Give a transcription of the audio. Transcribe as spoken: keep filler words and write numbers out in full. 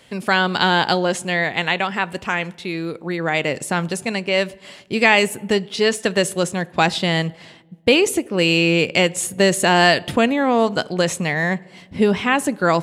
from uh, a listener, and I don't have the time to rewrite it. So I'm just going to give you guys the gist of this listener question. Basically, it's this uh, twenty-year-old listener who has a girlfriend